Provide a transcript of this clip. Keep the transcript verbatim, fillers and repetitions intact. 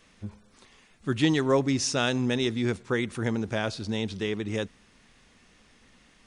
Virginia Roby's son, many of you have prayed for him in the past. His name's David. He had